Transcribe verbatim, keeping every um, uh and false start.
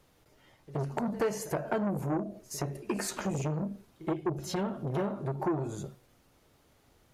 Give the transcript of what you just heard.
Elle conteste à nouveau cette exclusion et obtient gain de cause.